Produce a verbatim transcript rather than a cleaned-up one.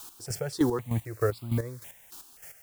especially working with you personally, Ming,